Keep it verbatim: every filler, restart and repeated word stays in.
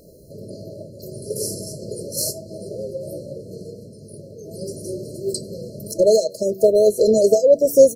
I got comforters in there. Is that what this is?